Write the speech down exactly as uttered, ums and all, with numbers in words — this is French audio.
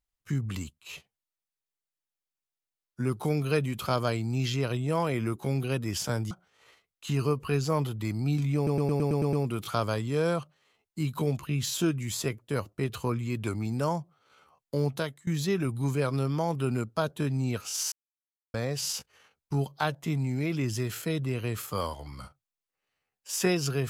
public. Le Congrès du travail nigérian et le Congrès des syndicats, qui représentent des millions de travailleurs, y compris ceux du secteur pétrolier dominant, ont accusé le gouvernement de ne pas tenir sa promesse pour atténuer les effets des réformes. Seize réformes